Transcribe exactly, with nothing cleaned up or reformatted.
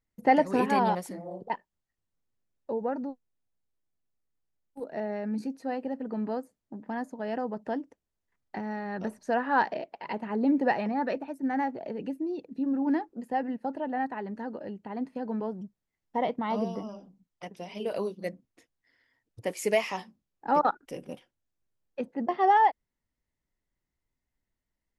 السله وايه تاني بصراحه. مثلا؟ لا. وبرضو آه، مشيت شويه كده في الجمباز وانا صغيره وبطلت. آه بس بصراحه آه، اتعلمت بقى، يعني انا بقيت احس ان انا جسمي فيه مرونه بسبب الفتره اللي انا اتعلمتها جو... اللي اتعلمت فيها جمباز دي. فرقت معايا جدا. اه، طب حلو قوي بجد. طب سباحة اه. بتقدر؟ السباحه بقى